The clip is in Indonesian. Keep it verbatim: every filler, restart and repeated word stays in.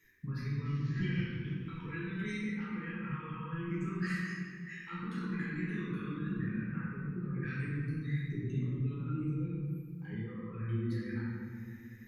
Meskipun aku lihat tapi apa ya awal-awal gitu aku takut dikagetin loh kalau itu enggak takut itu kalau dikagetin itu tiba-tiba di belakang gitu kan ayo lagi ngejar aku